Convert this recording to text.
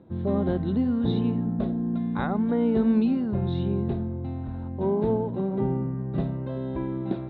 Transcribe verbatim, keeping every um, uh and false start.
Thought I'd lose you, I may amuse you. Oh, oh.